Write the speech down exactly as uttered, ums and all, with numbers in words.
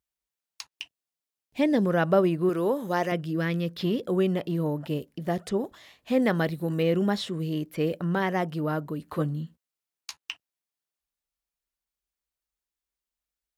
Hena mũramba wĩ igũrũ wa rangi wa nyeki wĩna ihonge ithatũ. Hena marigũ meru macuhĩte ma rangi wa ngoikoni.